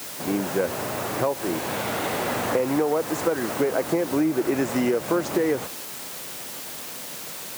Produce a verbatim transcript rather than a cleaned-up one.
deemed uh, healthy. And you know what? This sweater is great. I can't believe it. It is the uh, first day of